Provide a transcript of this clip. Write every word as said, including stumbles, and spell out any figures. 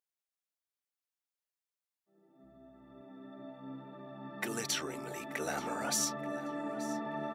Glitteringly glamorous.